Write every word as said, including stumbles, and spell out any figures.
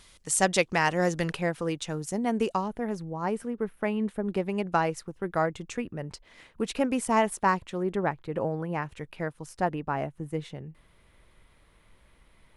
The subject matter has been carefully chosen, and the author has wisely refrained from giving advice with regard to treatment, which can be satisfactorily directed only after careful study by a physician.